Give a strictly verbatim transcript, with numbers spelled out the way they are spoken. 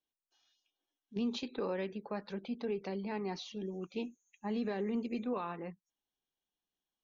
Vincitore di quattro titoli italiani assoluti a livello individuale.